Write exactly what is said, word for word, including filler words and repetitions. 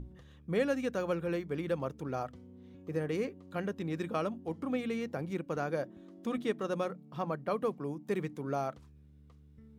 மேலதிக தகவல்களை வெளியிட மறுத்துள்ளார். இதனிடையே கண்டத்தின் எதிர்காலம் ஒற்றுமையிலேயே தங்கியிருப்பதாக துருக்கிய பிரதமர் அஹமட் டவுட்டோக்லு தெரிவித்துள்ளார்.